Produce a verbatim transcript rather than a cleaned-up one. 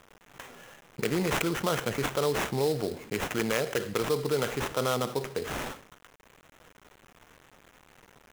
Nevím, jestli už máš nachystanou smlouvu. Jestli ne, tak brzo bude nachystaná na podpis.